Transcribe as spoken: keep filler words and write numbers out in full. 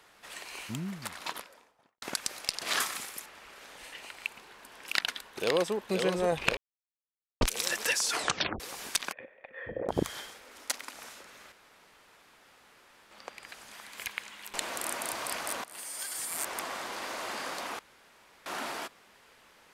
Det var sorten sin. Dette er sort.